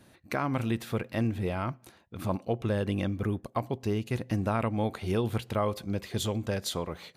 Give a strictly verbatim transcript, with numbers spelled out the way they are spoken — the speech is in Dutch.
Kamerlid voor N V A, van opleiding en beroep apotheker en daarom ook heel vertrouwd met gezondheidszorg.